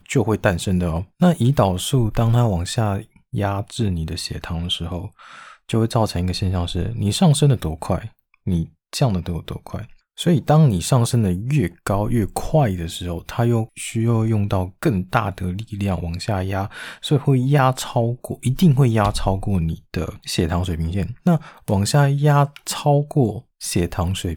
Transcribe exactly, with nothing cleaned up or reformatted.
就会诞生的哦。那胰岛素当它往下压制你的血糖的时候，就会造成一个现象是，你上升的多快，你降的都有多快。所以当你上升的越高越快的时候，它又需要用到更大的力量往下压，所以会压超过，一定会压超过你的血糖水平线。那往下压超过血糖水